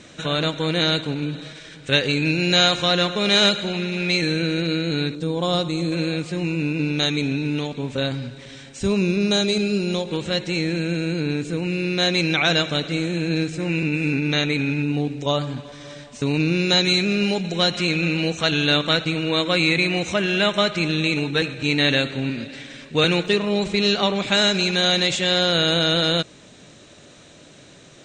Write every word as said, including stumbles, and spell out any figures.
خلقناكم فإنا خلقناكم من تراب ثم من نطفة ثم من نطفة ثم من علقة ثم من مضغة ثم من مضغة مخلقة وغير مخلقة لنبين لكم ونقر في الأرحام ما نشاء